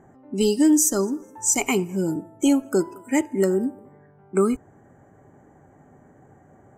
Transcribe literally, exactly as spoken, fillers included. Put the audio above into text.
vì gương xấu sẽ ảnh hưởng tiêu cực rất lớn đối